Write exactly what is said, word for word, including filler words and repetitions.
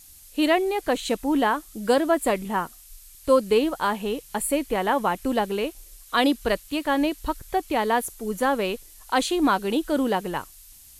हिरण्यकश्यपूला गर्व चढला, तो देव आहे असे त्याला वाटू लागले आणि प्रत्येकाने फक्त त्यालाच पूजावे अशी मागणी करू लागला.